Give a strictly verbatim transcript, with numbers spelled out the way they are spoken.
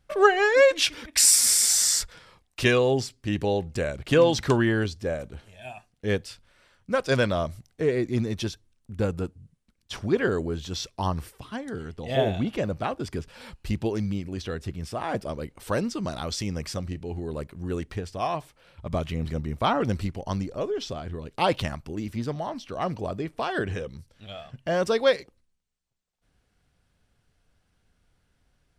Rage kills people dead, kills careers dead. Yeah, it nuts. And then uh, it, it, it just the the Twitter was just on fire the yeah. whole weekend about this because people immediately started taking sides. I'm like friends of mine. I was seeing like some people who were like really pissed off about James Gunn being fired, and then people on the other side who are like, I can't believe he's a monster. I'm glad they fired him. Yeah. And it's like, wait.